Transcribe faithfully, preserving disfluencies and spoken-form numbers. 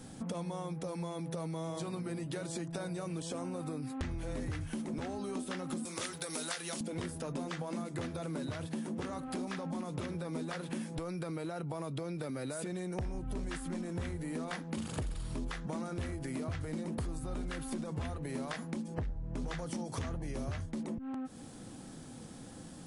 Tamam tamam tamam canım, beni gerçekten yanlış anladın. Hey, ne oluyor sana kızım, öl demeler yaptın, instadan bana göndermeler, bıraktığımda bana dön demeler, dön demeler bana dön demeler. Senin unuttum ismini neydi ya, bana neydi ya, benim kızların hepsi de Barbie ya, baba çok harbi ya.